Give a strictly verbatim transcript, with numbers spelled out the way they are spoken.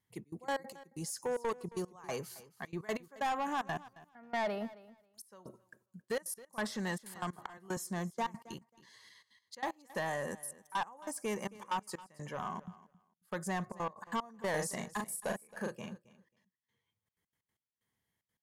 It could be work, it could be school, it could be life. Are you ready for that, Rohanna? I'm ready. So this question is from our listener, Jackie. Jackie says, I always get imposter syndrome. For example, how embarrassing, I suck at cooking.